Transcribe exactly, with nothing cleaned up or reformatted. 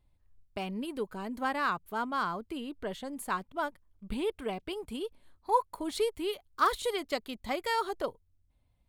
પેનની દુકાન દ્વારા આપવામાં આવતી પ્રશંસાત્મક ભેટ રેપિંગથી હું ખુશીથી આશ્ચર્યચકિત થઈ ગયો હતો.